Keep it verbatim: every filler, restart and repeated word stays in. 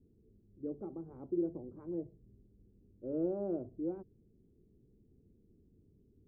เดี๋ยวกลับมาหาปีละสองครั้งเลยเออดีวะ